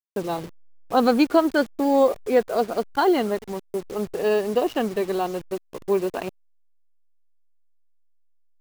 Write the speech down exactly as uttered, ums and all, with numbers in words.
lang. Aber wie kommt es, dass du jetzt aus Australien weg musstest und äh, in Deutschland wieder gelandet bist, obwohl das eigentlich